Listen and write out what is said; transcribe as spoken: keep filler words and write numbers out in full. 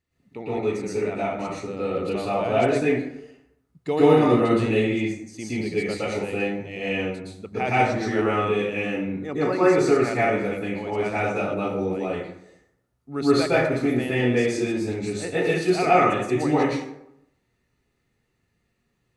don't, don't really consider that much with the, the South. But I just think going, going on the road to Navy seems like a special thing, and the pageantry around it, and you know, playing, playing the service academies, I think, always has that level of like respect, respect between the fan bases, and just it, it's just I don't know, it's, it's more.